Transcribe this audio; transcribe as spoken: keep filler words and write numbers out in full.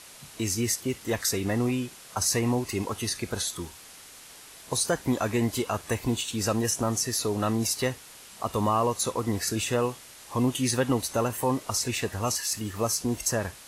i zjistit, jak se jmenují a sejmout jim otisky prstů. Ostatní agenti a techničtí zaměstnanci jsou na místě a to málo, co od nich slyšel, ho nutí zvednout telefon a slyšet hlas svých vlastních dcer,